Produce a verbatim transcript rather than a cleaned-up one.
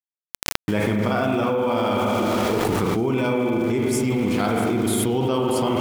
لكن بقى اللي هو كوكاكولا وبيبسي ومش عارف ايه بالصودا وصن